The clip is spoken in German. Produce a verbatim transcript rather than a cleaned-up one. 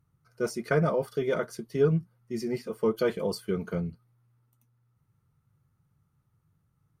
dass sie keine Aufträge akzeptieren, die sie nicht erfolgreich ausführen können.